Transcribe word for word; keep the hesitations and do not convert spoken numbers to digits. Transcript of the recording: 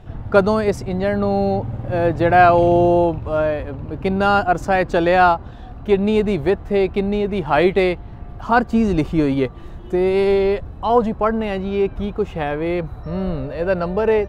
कदों इस इंजन नूं जिहड़ा वो किन्ना अरसा चलिया, किन्नी इहदी विथ है, किन्नी इहदी हाइट है, हर चीज़ लिखी हुई है। तो आओ जी पढ़ने हैं जी ये की कुछ है वे। इहदा नंबर है